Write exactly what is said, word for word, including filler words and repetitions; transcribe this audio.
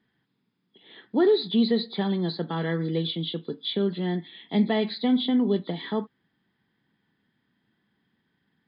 What is Jesus telling us about our relationship with children, and by extension with the help